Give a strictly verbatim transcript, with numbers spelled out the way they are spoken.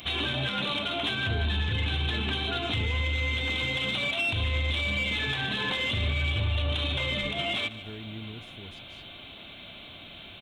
Very numerous forces.